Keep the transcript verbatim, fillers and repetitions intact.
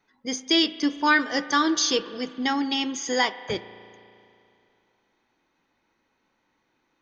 the state to form a township with no name selected.